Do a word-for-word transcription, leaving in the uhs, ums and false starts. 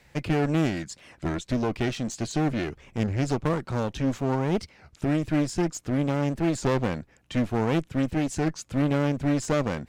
care needs. There's two locations to serve you. In Hazel Park, call two four eight, three three six, three nine three seven, two four eight, three three six, three nine three seven.